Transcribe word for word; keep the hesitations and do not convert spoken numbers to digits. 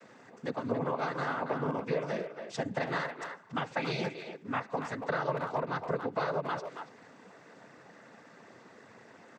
de cuando uno gana, cuando uno pierde, se entrena más feliz, más concentrado, mejor, más preocupado, más...